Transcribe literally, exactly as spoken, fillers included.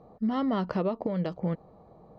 Maama akaba akunda kunteeka